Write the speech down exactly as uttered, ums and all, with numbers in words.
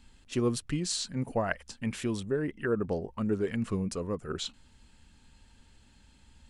He loves peace and quiet and feels very irritable under the influence of others.